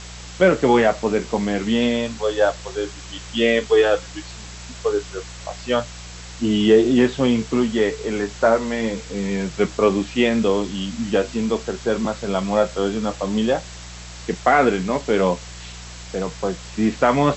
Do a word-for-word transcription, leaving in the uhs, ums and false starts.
pero que voy a poder comer bien, voy a poder vivir bien, voy a vivir sin ningún tipo de preocupación. Y, y eso incluye el estarme eh, reproduciendo y, y haciendo crecer más el amor a través de una familia. Qué padre, ¿no? Pero, pero pues si estamos